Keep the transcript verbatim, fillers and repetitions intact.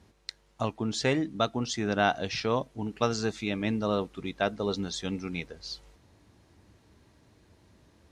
El Consell va considerar això un clar desafiament de l'autoritat de les Nacions Unides.